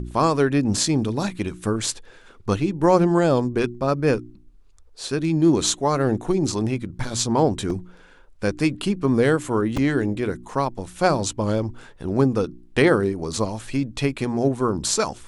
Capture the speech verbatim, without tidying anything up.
Father didn't seem to like it at first, but he brought him round bit by bit. Said he knew a squatter in Queensland he could pass him on to, that they'd keep him there for a year and get a crop of fowls by him, and when the dairy was off he'd take him over himself.